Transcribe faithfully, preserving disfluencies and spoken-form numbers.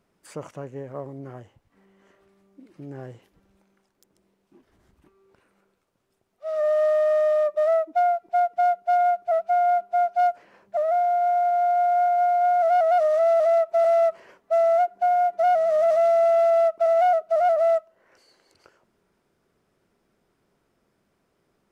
vluchtige, oh nee. Nee.